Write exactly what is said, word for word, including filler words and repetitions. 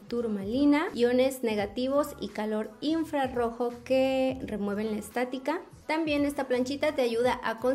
turmalina, iones negativos y calor infrarrojo que remueven la estática. También esta planchita te ayuda a